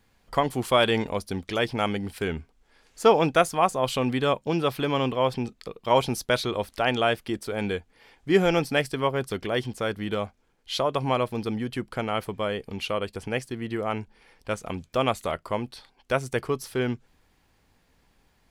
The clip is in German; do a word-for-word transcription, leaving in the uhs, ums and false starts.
Kung Fu Fighting aus dem gleichnamigen Film. So, und das war's auch schon wieder. Unser Flimmern und Rauschen, Rauschen Special auf Dein Live geht zu Ende. Wir hören uns nächste Woche zur gleichen Zeit wieder. Schaut doch mal auf unserem YouTube-Kanal vorbei und schaut euch das nächste Video an, das am Donnerstag kommt. Das ist der Kurzfilm